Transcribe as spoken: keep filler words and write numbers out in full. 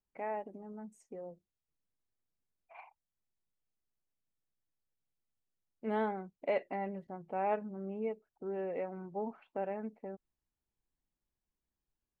Cara, mesmo ansioso. Não, é, é no jantar, no Mia, porque é um bom restaurante.